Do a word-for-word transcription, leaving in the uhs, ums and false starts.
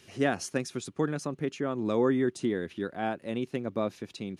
Yes, thanks for supporting us on Patreon. Lower your tier. If you're at anything above fifteen